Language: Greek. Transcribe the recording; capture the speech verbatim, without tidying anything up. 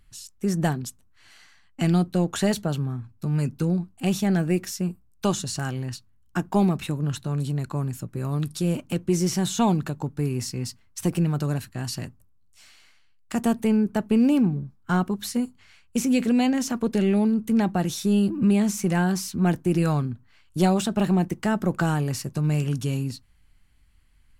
της Dunst. Ενώ το ξέσπασμα του Me Too έχει αναδείξει τόσες άλλες ακόμα πιο γνωστών γυναικών ηθοποιών και επιζησασών κακοποίησης στα κινηματογραφικά σετ. Κατά την ταπεινή μου άποψη, οι συγκεκριμένες αποτελούν την απαρχή μιας σειράς μαρτυριών για όσα πραγματικά προκάλεσε το male gaze.